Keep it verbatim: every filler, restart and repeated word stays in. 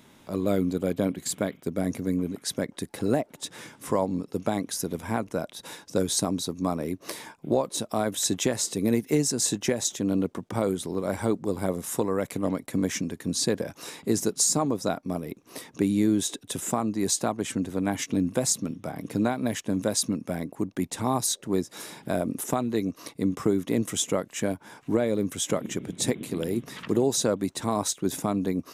a loan that I don't expect the Bank of England expect to collect from the banks that have had that those sums of money. What I'm suggesting, and it is a suggestion and a proposal that I hope will have a fuller Economic Commission to consider, is that some of that money be used to fund the establishment of a National Investment Bank, and that National Investment Bank would be tasked with um, funding improved infrastructure, rail infrastructure particularly, would also be tasked with funding